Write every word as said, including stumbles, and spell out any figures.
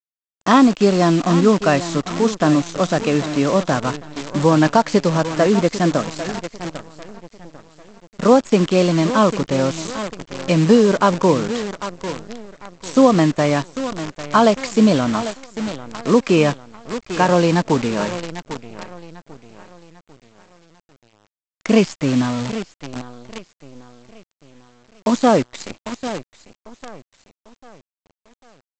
Äänikirjan on julkaissut kustannusosakeyhtiö Otava vuonna kaksituhattayhdeksäntoista. Ruotsinkielinen alkuteos En bur av guld. Suomentaja Aleksi Milonov. Lukija Karoliina Kudioi. Kristiinalle. Osa yksi.